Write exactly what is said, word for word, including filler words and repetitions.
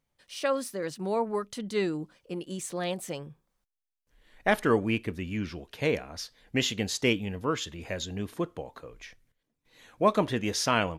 shows there's more work to do in East Lansing. After a week of the usual chaos, Michigan State University has a new football coach. Welcome to the Asylum,